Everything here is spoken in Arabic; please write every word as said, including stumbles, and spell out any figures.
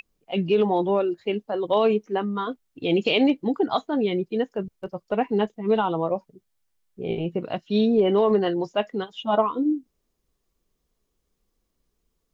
يأجلوا موضوع الخلفة لغاية لما، يعني كأن ممكن أصلا، يعني في ناس كانت بتقترح إنها تتعمل على مراحل، يعني تبقى في نوع من المساكنة شرعا.